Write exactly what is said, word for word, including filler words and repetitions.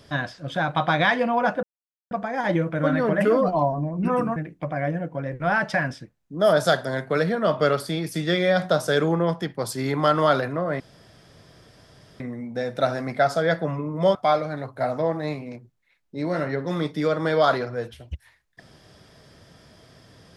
O sea, papagayo, no volaste papagayo, pero en el Coño, colegio yo... no, no, no, no, papagayo en el colegio, no da chance. No, exacto, en el colegio no, pero sí, sí llegué hasta hacer unos tipo así manuales, ¿no? Y detrás de mi casa había como un montón de palos en los cardones y, y bueno, yo con mi tío armé varios, de hecho.